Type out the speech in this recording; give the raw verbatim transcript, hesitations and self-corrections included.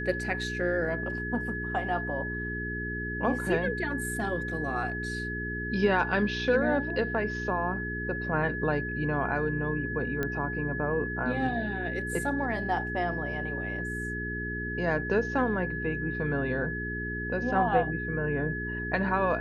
the texture of, of a pineapple. Okay. You see them down south a lot. Yeah, I'm sure you know? if if I saw the plant, like, you know, I would know what you were talking about. Um, yeah, it's it, somewhere in that family anyways. Yeah, it does sound like vaguely familiar. It does yeah. sound vaguely familiar. And how